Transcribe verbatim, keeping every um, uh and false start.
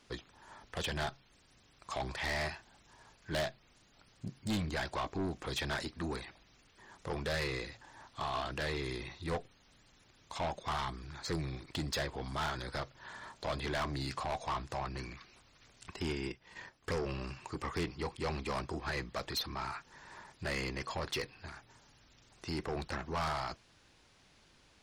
พระชนะของแท้และยิ่งใหญ่กว่าผู้เผยชนะอีกด้วยพระองค์ได้ได้ยกข้อความซึ่งกินใจผมมากนะครับตอนที่แล้วมีข้อความตอนหนึ่งที่พระองค์คือพระคริสต์ยกย่องยอนผู้ให้บัพติศมาในในข้อเจ็ดนะที่พระองค์ตรัสว่า